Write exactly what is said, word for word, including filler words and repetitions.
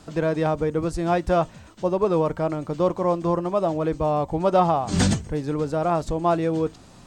diraadiyaha baydhabo singhayta qodobada warkaan ka door karoon duhurnamadan waliba kumadaha ra'iisul wasaaraha Soomaaliya